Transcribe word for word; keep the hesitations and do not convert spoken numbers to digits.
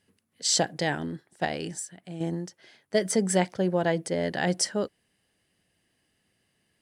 shutdown phase. And that's exactly what I did. I took